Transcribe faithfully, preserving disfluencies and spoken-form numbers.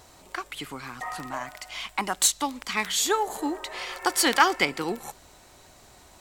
kapje voor haar had gemaakt. En dat stond haar zo goed dat ze het altijd droeg.